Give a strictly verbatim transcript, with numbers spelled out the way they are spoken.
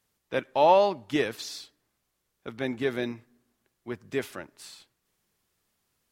that all gifts have been given with difference.